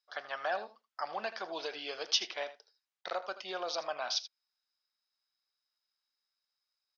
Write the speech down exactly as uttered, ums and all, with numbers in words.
Canyamel, amb una cabuderia de xiquet, repetia les amenaces.